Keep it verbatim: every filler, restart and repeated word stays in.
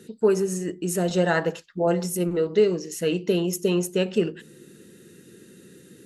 coisa ex- exagerada que tu olha e dizer, meu Deus, isso aí tem isso, tem isso, tem aquilo.